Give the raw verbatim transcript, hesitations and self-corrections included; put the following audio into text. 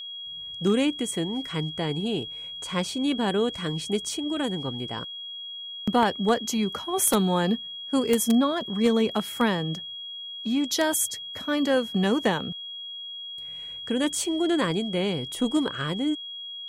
노래의 뜻은 간단히 자신이 바로 당신의 친구라는 겁니다. But what do you call someone who is not really a friend? You just kind of know them. 그러나 친구는 아닌데 조금 아는